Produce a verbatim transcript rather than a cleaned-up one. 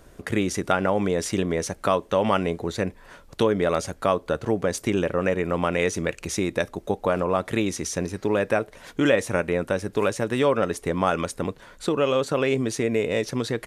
kriisit aina omien silmiensä kautta, oman niin kuin sen toimialansa kautta. Että Ruben Stiller on erinomainen esimerkki siitä, että kun koko ajan ollaan kriisissä, niin se tulee täältä Yleisradion tai se tulee sieltä journalistien maailmasta, mutta suurella osalla ihmisiä niin ei semmoisia